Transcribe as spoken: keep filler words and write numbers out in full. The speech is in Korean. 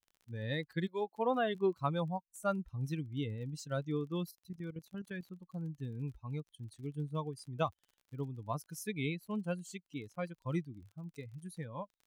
네, 그리고 코로나십구 감염 확산 방지를 위해 엠비씨 라디오도 스튜디오를 철저히 소독하는 등 방역 준칙을 준수하고 있습니다. 여러분도 마스크 쓰기, 손 자주 씻기, 사회적 거리 두기 함께 해주세요.